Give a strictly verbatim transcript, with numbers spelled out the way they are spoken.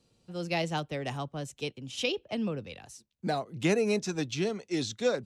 those guys out there to help us get in shape and motivate us. Now, getting into the gym is good,